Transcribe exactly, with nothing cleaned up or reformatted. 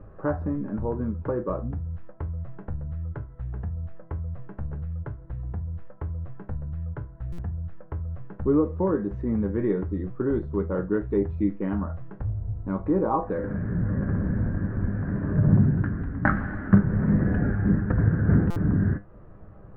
pressing and holding the play button, we look forward to seeing the videos that you produced with our Drift H D camera. Now get out there.